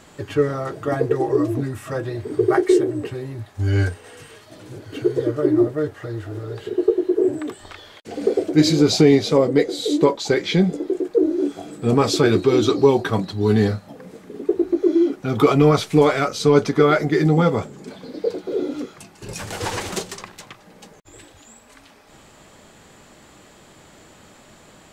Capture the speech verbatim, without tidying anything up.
To a granddaughter of New Freddie, back seventeen. Yeah. But, uh, yeah, very nice, very pleased with this. This is a Seaside mixed stock section, and I must say the birds look well comfortable in here. And I've got a nice flight outside to go out and get in the weather.